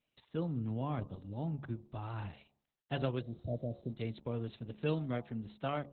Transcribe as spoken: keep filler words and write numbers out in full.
Film noir, The Long Goodbye. As always, this podcast contains spoilers for the film right from the start.